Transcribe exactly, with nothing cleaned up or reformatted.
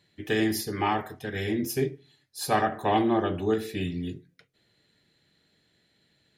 Statunitense Mark Terenzi, Sarah Connor ha due figli.